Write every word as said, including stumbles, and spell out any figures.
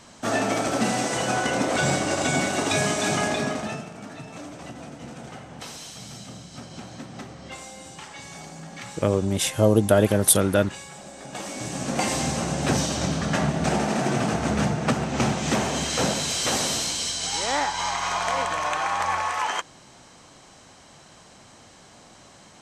اه ماشي، هورد عليك على السؤال ده.